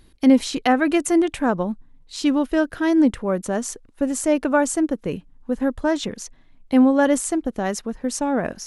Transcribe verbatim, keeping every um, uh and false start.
and if she ever gets into trouble, she will feel kindly towards us for the sake of our sympathy with her pleasures, and will let us sympathize with her sorrows.